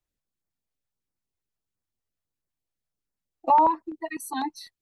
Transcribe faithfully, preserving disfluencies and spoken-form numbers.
Oh, que interessante.